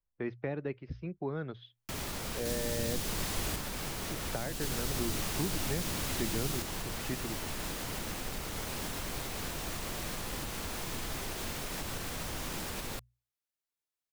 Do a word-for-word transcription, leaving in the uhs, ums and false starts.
Eu espero daqui cinco anos é, estar terminando meus estudos, né? Pegando os títulos.